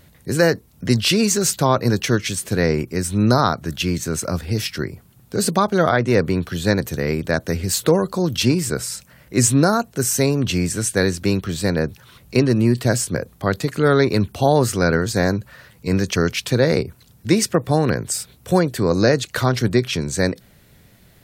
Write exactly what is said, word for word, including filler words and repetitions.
is that the Jesus taught in the churches today is not the Jesus of history. There's a popular idea being presented today that the historical Jesus is not the same Jesus that is being presented in the New Testament, particularly in Paul's letters and in the church today. These proponents point to alleged contradictions and